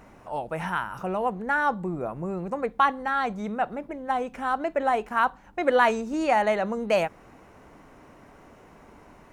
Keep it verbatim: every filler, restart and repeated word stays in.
ออกไปหาเขาแล้วแบบหน้าเบื่อมึงต้องไปปั้นหน้ายิ้มแบบไม่เป็นไรครับไม่เป็นไรครับไม่เป็นไรเฮียอะไรล่ะมึงแดก